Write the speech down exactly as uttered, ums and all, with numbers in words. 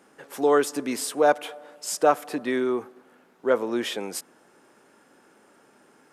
Floors to be swept, stuff to do, revolutions.